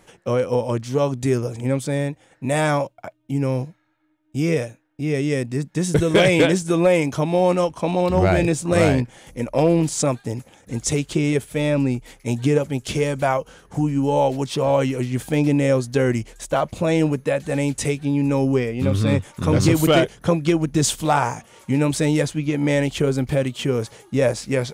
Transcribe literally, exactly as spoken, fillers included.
or, or, or drug dealer. You know what I'm saying? Now, you know, yeah, yeah, yeah. This this is the lane. This is the lane. Come on up, come on over right, in this lane right. and own something and take care of your family and get up and care about who you are, what you are. Your, your fingernails dirty. Stop playing with that. That ain't taking you nowhere. You know mm-hmm. what I'm saying? Come That's get with it. Come get with this fly. You know what I'm saying? Yes, we get manicures and pedicures. Yes, yes.